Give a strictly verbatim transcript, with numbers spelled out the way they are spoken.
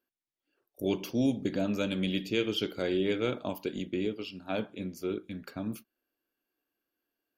Rotoux begann seine militärische Karriere auf der Iberischen Halbinsel im Kampf